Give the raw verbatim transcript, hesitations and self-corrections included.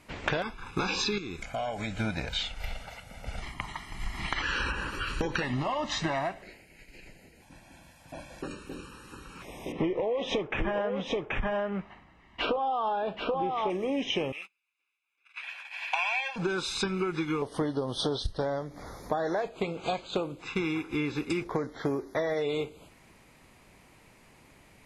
Okay, let's see how we do this. Okay, note that we also can, we also can try, try the solution of this single degree of freedom system by letting x of t is equal to a